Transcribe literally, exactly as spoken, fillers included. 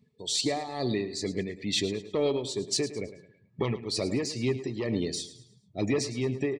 sociales, el beneficio de todos, etcétera. Bueno, pues al día siguiente ya ni eso. Al día siguiente